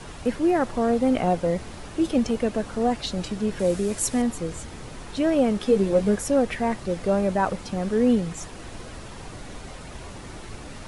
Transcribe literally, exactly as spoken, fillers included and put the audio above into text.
If we are poorer than ever, we can take up a collection to defray the expenses. Julia and Kitty would look so attractive going about with tambourines.